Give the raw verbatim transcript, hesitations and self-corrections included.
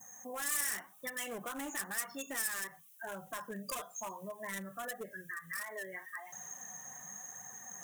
เพราะว่ายังไงหนูก็ไม่สามารถที่จะฝ่าฝืนกฎของโรงแรมแล้วก็ระเบียบต่างๆได้เลยอะค่ะ